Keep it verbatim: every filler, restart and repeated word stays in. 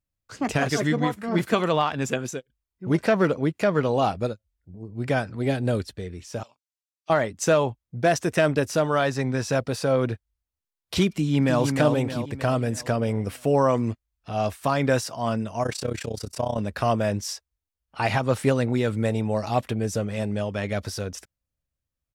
Because we, we've, we've covered a lot in this episode. We covered, we covered a lot, but we got, we got notes, baby. So, all right. So best attempt at summarizing this episode. Keep the emails email, coming, email, keep the email, comments email, coming, email. the forum, uh, find us on our socials. It's all in the comments. I have a feeling we have many more optimism and mailbag episodes